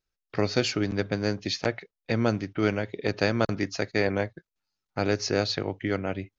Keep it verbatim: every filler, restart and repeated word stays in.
Prozesu independentistak eman dituenak eta eman ditzakeenak aletzea zegokionari.